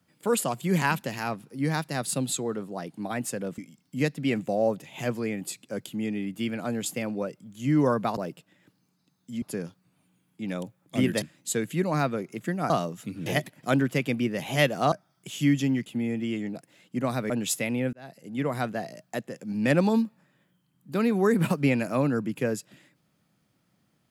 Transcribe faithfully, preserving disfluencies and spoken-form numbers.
First off, you have to have you have to have some sort of like mindset of you have to be involved heavily in a community to even understand what you are about. Like you to, you know, be the, so if you don't have a if you're not of mm-hmm. head, undertake and be the head up huge in your community, and you're not you don't have an understanding of that, and you don't have that at the minimum. Don't even worry about being an owner because